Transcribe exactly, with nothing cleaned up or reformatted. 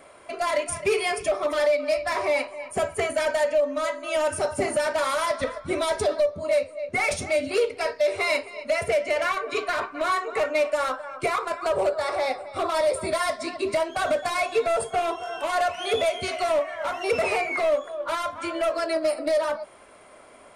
Experience जो हमारे नेता है, सबसे ज्यादा जो माननीय और सबसे ज्यादा आज हिमाचल को पूरे देश में लीड करते हैं, वैसे जयराम जी का अपमान करने का क्या मतलब होता है, हमारे सिराज जी की जनता बताएगी दोस्तों। और अपनी बेटी को, अपनी बहन को, आप जिन लोगों ने मेरा